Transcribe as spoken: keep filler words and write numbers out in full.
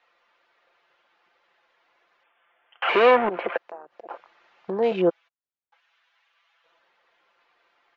Фильм «Диктатор» на ютуб.